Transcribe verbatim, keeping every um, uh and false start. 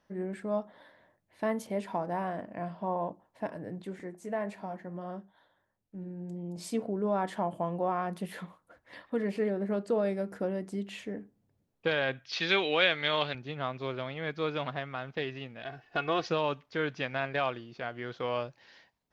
比如说番茄炒蛋，然后反就是鸡蛋炒什么，嗯，西葫芦啊，炒黄瓜啊这种，或者是有的时候做一个可乐鸡翅。对，其实我也没有很经常做这种，因为做这种还蛮费劲的，很多时候就是简单料理一下，比如说